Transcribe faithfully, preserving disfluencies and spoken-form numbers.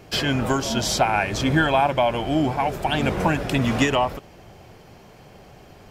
Versus size. You hear a lot about, oh, how fine a print can you get off